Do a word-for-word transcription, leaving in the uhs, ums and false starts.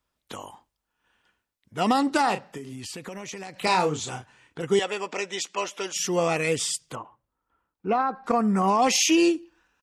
Domandategli se conosce la causa per cui avevo predisposto il suo arresto. La conosci?